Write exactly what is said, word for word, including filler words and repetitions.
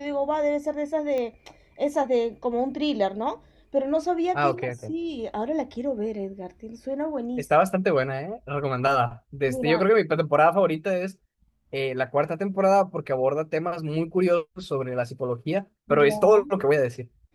digo, va, debe ser de esas de, esas de como un thriller, ¿no? Pero no sabía que Ah, ok, era ok. así. Ahora la quiero ver, Edgar. Tiene- Suena Está buenísimo. bastante buena, ¿eh? Recomendada. Desde, yo Mira, creo que mi temporada favorita es eh, la cuarta temporada porque aborda temas muy curiosos sobre la psicología, pero es todo ya. lo que voy a decir.